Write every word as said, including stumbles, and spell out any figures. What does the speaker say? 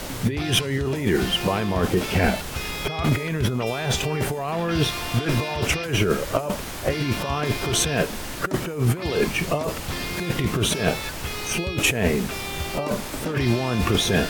These are your leaders by market cap. Top gainers in the last twenty-four hours, BidVol Treasure up eighty-five percent, Crypto Village up fifty percent, Flowchain up thirty-one percent,